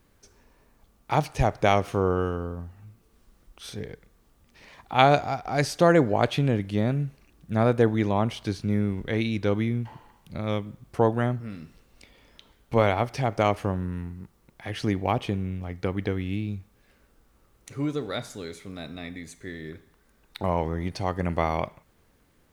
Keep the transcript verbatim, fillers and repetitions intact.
I've tapped out for shit. I I started watching it again now that they relaunched this new A E W uh, program. Hmm. But I've tapped out from actually watching like W W E. Who are the wrestlers from that nineties period? Oh, are you talking about